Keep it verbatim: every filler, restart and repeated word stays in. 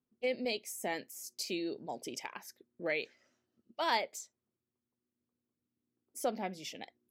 it makes sense to multitask, right? But sometimes you shouldn't.